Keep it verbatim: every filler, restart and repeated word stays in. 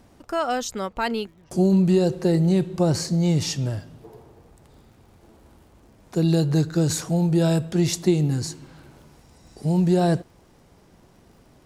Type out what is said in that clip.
Kë është në panik. Humbjet e një pasnjëshme të L D K-s, humbja e Prishtinës, humbja e